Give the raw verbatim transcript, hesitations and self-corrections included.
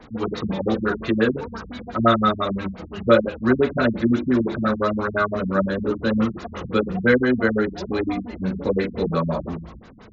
with some older kids, um, but really kind of goofy, will kind of run around and run into things, but very, very sweet and playful dog.